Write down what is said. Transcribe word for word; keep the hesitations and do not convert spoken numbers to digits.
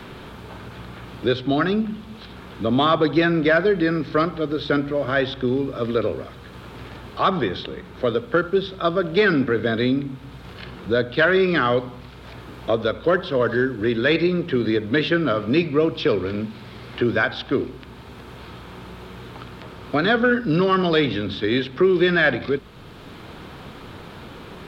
This morning, the mob again gathered in front of the Central High School of Little Rock, obviously for the purpose of again preventing the carrying out of the court's order relating to the admission of Negro children to that school. Whenever normal agencies prove inadequate